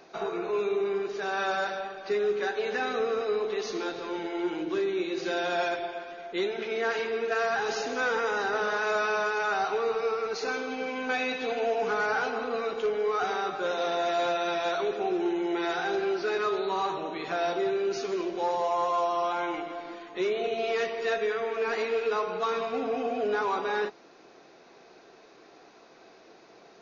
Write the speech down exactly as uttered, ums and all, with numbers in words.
الأنثى تلك إذا قسمة ضيزى إن هي إلا أسماء سميتموها أنتم وآباؤكم ما أنزل الله بها من سلطان إن يتبعون إلا الظن وما